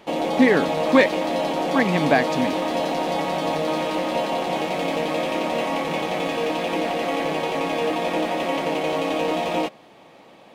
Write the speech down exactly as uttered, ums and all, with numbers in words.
Here, quick! Bring him back to me.